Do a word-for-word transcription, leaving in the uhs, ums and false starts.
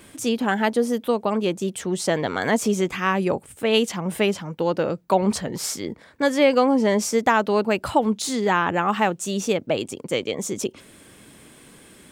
集团它就是做光碟机出身的嘛，那其实它有非常非常多的工程师，那这些工程师大多会控制啊，然后还有机械背景这件事情。